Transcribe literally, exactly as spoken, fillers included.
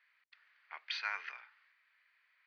Αψάδα.